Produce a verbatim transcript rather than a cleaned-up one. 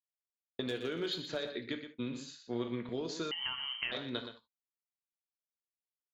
In der römischen Zeit Ägyptens wurden große Gemeinden nach